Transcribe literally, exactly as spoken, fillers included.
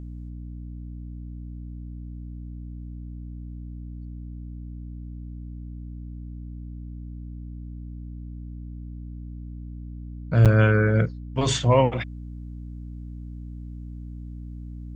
أه بص هو